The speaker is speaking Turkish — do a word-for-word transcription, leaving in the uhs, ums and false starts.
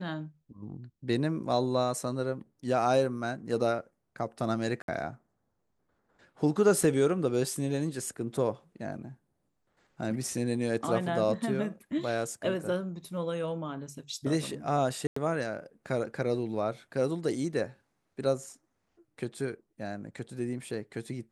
Sen. Benim valla sanırım ya Iron Man ya da Kaptan Amerika ya. Hulk'u da seviyorum da böyle sinirlenince sıkıntı o yani. Hani bir sinirleniyor etrafı Aynen dağıtıyor. evet. Bayağı Evet sıkıntı. zaten bütün olayı o maalesef Bir işte de şey, adamın. aa, şey var ya Kar Karadul var. Karadul da iyi de biraz kötü yani kötü dediğim şey kötü